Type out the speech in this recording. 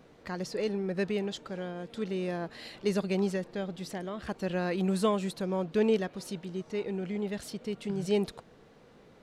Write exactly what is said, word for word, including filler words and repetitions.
على سؤال ماذا بيا نشكر tous les les organisateurs du salon خاطر ils nous ont justement donné la possibilité انه l'université tunisienne